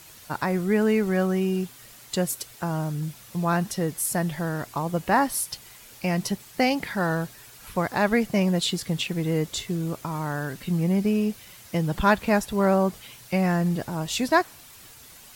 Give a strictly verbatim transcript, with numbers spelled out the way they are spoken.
I really, really just um, want to send her all the best and to thank her for everything that she's contributed to our community in the podcast world. And uh, she's not